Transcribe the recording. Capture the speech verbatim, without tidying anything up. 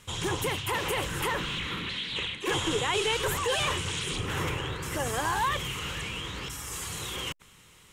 プライベートスピア。かー